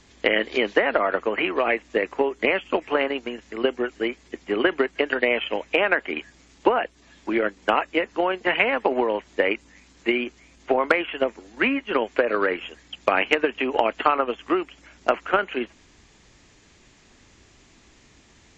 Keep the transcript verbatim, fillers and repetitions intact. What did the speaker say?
And in that article, he writes that, quote, national planning means deliberately deliberate international anarchy, but we are not yet going to have a world state. The formation of regional federations by hitherto autonomous groups of countries